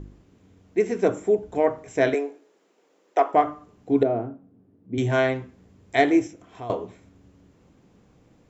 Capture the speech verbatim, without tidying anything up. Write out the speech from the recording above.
This is a food court selling tapak kuda behind Alice's house.